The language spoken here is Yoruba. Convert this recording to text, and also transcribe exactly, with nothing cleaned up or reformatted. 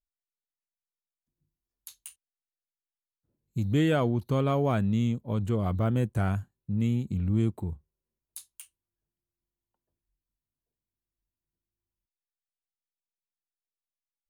Ìgbéyàwó Tọ́lá wà ní ọjọ́ Àbámẹ́ta ní ìlú Èkó.